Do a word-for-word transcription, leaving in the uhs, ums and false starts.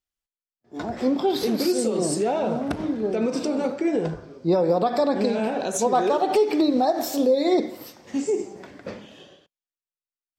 Ja, in Brussels. In Brussels, ja. ja. Dat moet het toch nog kunnen? Ja, ja, dat kan ik. Ja, maar dat kan ik niet, mensen.